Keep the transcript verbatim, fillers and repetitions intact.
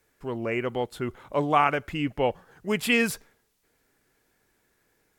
relatable to a lot of people, which is